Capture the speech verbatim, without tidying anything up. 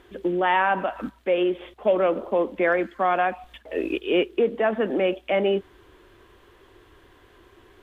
lab-based, quote-unquote, dairy products. It, it doesn't make any